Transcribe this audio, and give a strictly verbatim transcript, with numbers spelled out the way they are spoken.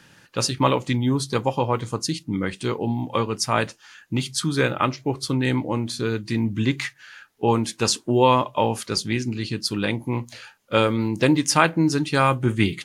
dass ich mal auf die News der Woche heute verzichten möchte, um eure Zeit nicht zu sehr in Anspruch zu nehmen und äh, den Blick und das Ohr auf das Wesentliche zu lenken. Ähm, denn die Zeiten sind ja bewegt.